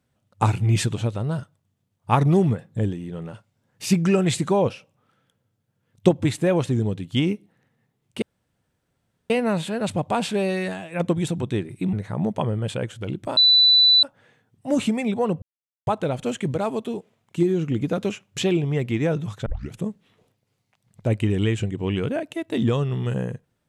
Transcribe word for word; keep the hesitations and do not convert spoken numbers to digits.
Αρνείσαι το σατανά. Αρνούμε, έλεγε η νονά. Συγκλονιστικός. Το πιστεύω στη δημοτική και ένας, ένας παπάς ε, να το πιει στο ποτήρι. Ήμουν χαμό, πάμε μέσα έξω τα λοιπά. Μου έχει μείνει λοιπόν ο πάτερ αυτός και μπράβο του, κύριος γλυκύτατος, ψέλνει μια κυρία, δεν το είχα ξαναπεί αυτό. Τα κυριελation και πολύ ωραία και τελειώνουμε.